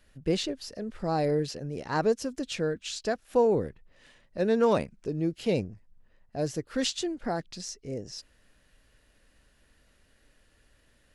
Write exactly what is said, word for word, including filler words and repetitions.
bishops and priors and the abbots of the church step forward and anoint the new king, as the Christian practice is.